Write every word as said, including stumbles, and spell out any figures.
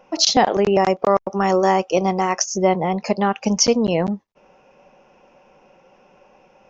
Unfortunately, I broke my leg in an accident and could not continue.